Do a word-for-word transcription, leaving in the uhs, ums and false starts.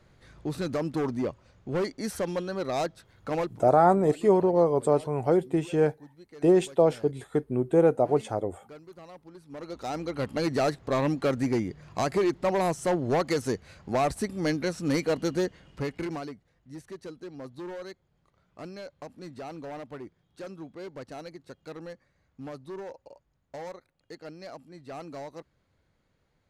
उसने दम तोड़ दिया। वही इस संबंध में राज कमल дараа нь эрхийн уруугаа гоцоолгон хоёр тийшээ дээш доош хөдлөхөд нүдэрээ дагуулж харав. गंडवी थाना पुलिस मर्ग कायम कर घटना की जांच प्रारंभ कर दी गई है। आखिर इतना बड़ा हादसा हुआ कैसे? वार्षिक मेंटेनेंस नहीं करते थे फैक्ट्री मालिक, जिसके चलते मजदूर और एक अन्य अपनी जान गंवाना पड़ी। चंद रुपए बचाने के चक्कर में मजदूरों और एक अन्य अपनी जान गंवाकर